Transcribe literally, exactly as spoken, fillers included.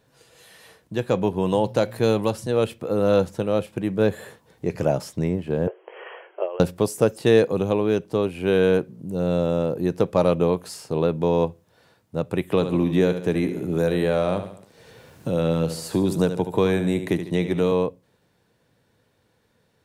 Ďakujem Bohu. No tak vlastne váš, ten váš príbeh je krásny, že? Ale v podstate odhaluje to, že je to paradox, lebo napríklad ľudia, ktorí veria, sú znepokojení, keď niekto